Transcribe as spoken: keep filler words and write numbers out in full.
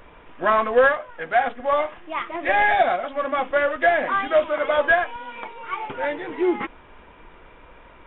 Around the world in basketball? Yeah. Yeah, that's one of my favorite games. You know something about that? Man, you.